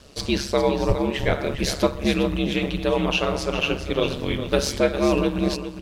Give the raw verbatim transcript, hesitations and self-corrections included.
z całą Europą i światem. Istotnie Lublin dzięki temu ma szansę na szybki rozwój. Bez tego Lublin